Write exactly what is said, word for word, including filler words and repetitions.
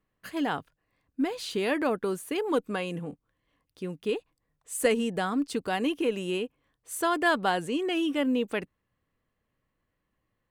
خلاف، میں shared autos سے مطمئن ہوں کیونکہ صحیح دام چکانے کے لیے سودا بازی نہیں کرنی پڑتی۔